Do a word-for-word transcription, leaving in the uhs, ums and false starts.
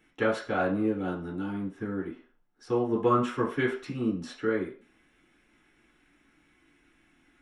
Just got in on the nine thirty. Sold the bunch for fifteen straight.